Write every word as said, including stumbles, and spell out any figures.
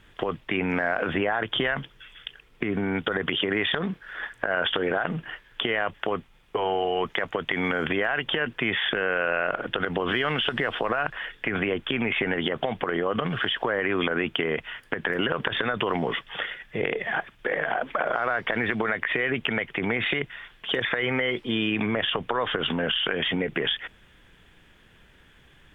από την διάρκεια των επιχειρήσεων στο Ιράν και από, το, και από την διάρκεια της, των εμποδίων σε ό,τι αφορά τη διακίνηση ενεργειακών προϊόντων, φυσικού αερίου δηλαδή και πετρελαίου, από τα στενά του Ορμούζ. Ε, άρα κανείς δεν μπορεί να ξέρει και να εκτιμήσει ποιες θα είναι οι μεσοπρόθεσμες συνέπειες.